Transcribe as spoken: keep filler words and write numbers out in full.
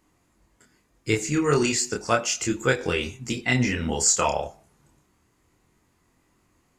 If you release the clutch too quickly, the engine will stall.